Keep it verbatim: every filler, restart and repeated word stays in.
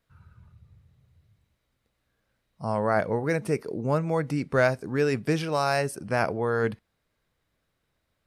All right, well, we're going to take one more deep breath, really visualize that word.